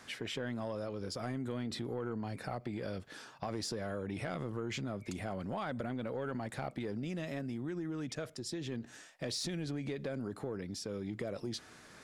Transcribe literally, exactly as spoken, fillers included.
for sharing all of that with us. I am going to order my copy of, obviously I already have a version of the How and Why, but I'm going to order my copy of Nina and the Really, Really Tough Decision as soon as we get done recording. So you've got at least